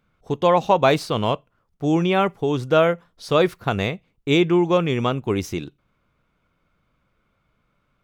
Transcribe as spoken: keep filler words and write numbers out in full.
সোতৰশ বাইছ চনত পূৰ্ণিয়াৰ ফৌজদাৰ চইফ খানে এই দুৰ্গ নিৰ্মাণ কৰিছিল।